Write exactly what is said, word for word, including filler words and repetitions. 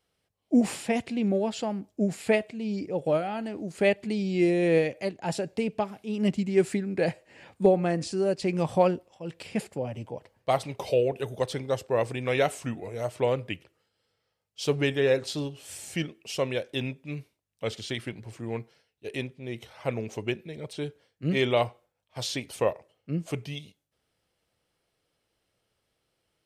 ufattelig morsom, ufattelig rørende, ufattelig, øh, al, altså det er bare en af de der film, der, hvor man sidder og tænker, hold, hold kæft, hvor er det godt. Bare sådan kort, jeg kunne godt tænke dig at spørge, fordi når jeg flyver, jeg har fløjet en del, så vælger jeg altid film, som jeg enten, når jeg skal se film på flyveren, jeg enten ikke har nogen forventninger til, mm. eller har set før. Mm. Fordi